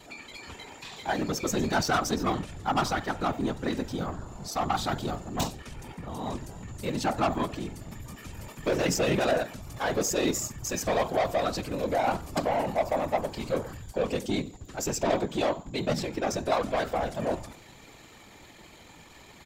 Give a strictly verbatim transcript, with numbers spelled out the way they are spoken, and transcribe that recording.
Aí depois que vocês encaixarem, vocês vão abaixar aqui a travinha preta aqui, ó. Só abaixar aqui, ó, tá bom? Pronto. Ele já travou aqui. Pois é isso aí, galera. Aí vocês, vocês colocam o alto-falante aqui no lugar, tá bom? O alto-falante tava aqui que eu coloquei aqui. Aí vocês colocam aqui, ó, bem pertinho aqui da central do Wi-Fi, tá bom?